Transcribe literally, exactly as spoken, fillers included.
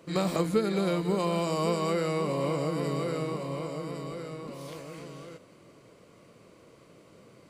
محفل بایا